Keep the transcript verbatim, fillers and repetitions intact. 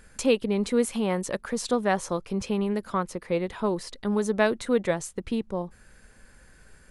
taken into his hands a crystal vessel containing the consecrated host and was about to address the people.